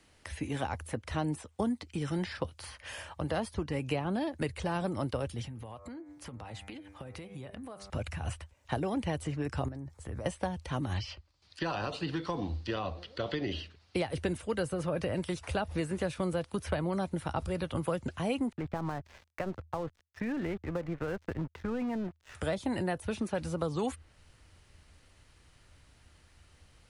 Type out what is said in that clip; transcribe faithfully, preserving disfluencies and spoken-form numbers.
für ihre Akzeptanz und ihren Schutz. Und das tut er gerne mit klaren und deutlichen Worten, zum Beispiel heute hier im Wolfspodcast. Hallo und herzlich willkommen, Silvester Tamasch. Ja, herzlich willkommen. Ja, da bin ich. Ja, ich bin froh, dass das heute endlich klappt. Wir sind ja schon seit gut zwei Monaten verabredet und wollten eigentlich ja mal ganz ausführlich über die Wölfe in Thüringen sprechen. In der Zwischenzeit ist aber so